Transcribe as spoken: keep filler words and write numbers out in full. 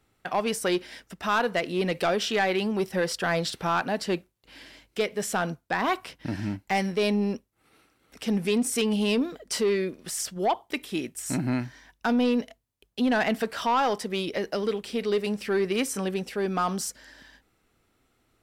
Obviously, for part of that year, negotiating with her estranged partner to get the son back, mm-hmm. and then convincing him to swap the kids. Mm-hmm. I mean, you know, and for Kyle to be a, a little kid living through this and living through mum's